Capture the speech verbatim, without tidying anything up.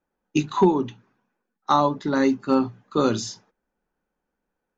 Echoed out like a curse.